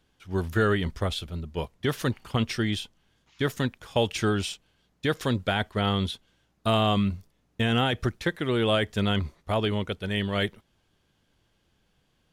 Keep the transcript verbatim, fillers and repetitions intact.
were very impressive in the book. Different countries, different cultures, different backgrounds. Um, and I particularly liked, and I probably won't get the name right,